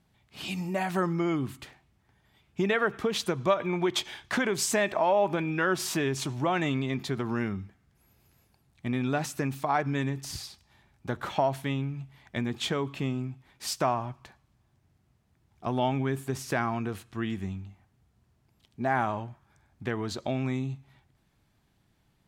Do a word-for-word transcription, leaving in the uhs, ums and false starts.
He never moved. He never pushed the button which could have sent all the nurses running into the room. And in less than five minutes, the coughing and the choking stopped, along with the sound of breathing. Now, there was only